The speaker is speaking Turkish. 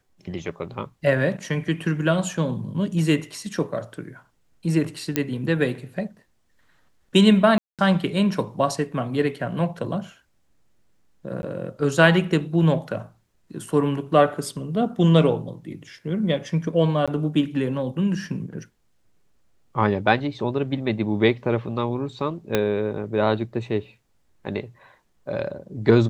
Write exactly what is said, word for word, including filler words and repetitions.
Gelecek o da. Evet, çünkü türbülans yoğunluğunu iz etkisi çok artırıyor. İz etkisi dediğimde wake effect. Benim ben sanki en çok bahsetmem gereken noktalar e, özellikle bu nokta e, sorumluluklar kısmında bunlar olmalı diye düşünüyorum. Yani çünkü onlarda bu bilgilerin olduğunu düşünmüyorum. Aynen. Bence işte onları bilmediği bu wake tarafından vurursan e, birazcık da şey hani e, göz